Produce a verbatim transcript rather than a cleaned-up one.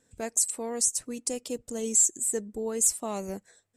Rex Forrest Whitaker plays the boy's father.